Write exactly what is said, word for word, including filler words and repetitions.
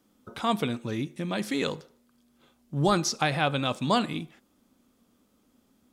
confidently in my field. Once I have enough money